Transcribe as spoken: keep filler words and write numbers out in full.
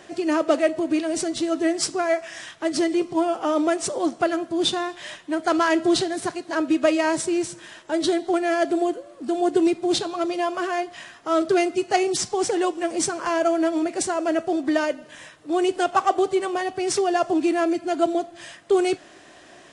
Kinahabagan po bilang isang children's choir. Andyan din po, uh, months old pa lang po siya. Nang tamaan po siya ng sakit na ambibiasis. Andyan po na dumu dumudumi po siya, mga minamahal. Um, twenty times po sa loob ng isang araw nang may kasama na pong blood. Ngunit napakabuti ng Malapenso, wala pong ginamit na gamot. Tunay